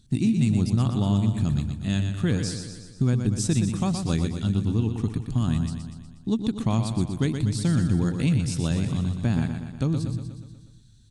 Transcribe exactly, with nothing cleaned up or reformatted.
The evening was not long in coming, and Chris, who had been sitting cross-legged under the little crooked pines, looked across with great concern to where Amos lay on his back, dozing.